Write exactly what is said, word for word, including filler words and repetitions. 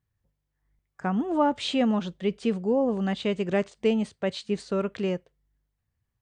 Кому вообще может прийти в голову начать играть в теннис почти в сорок лет?